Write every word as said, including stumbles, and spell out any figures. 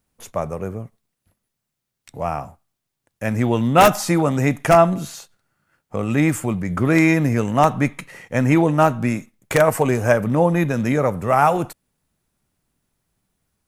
by the river. Wow. And he will not see when the heat comes, her leaf will be green, he'll not be, and he will not be careful, he'll have no need in the year of drought.